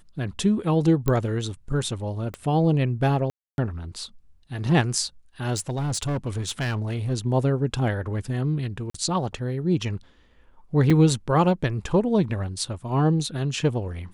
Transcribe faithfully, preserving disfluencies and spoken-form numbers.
and two elder brothers of Percival had fallen in battle tournaments, and hence, as the last hope of his family, his mother retired with him into a solitary region, where he was brought up in total ignorance of arms and chivalry.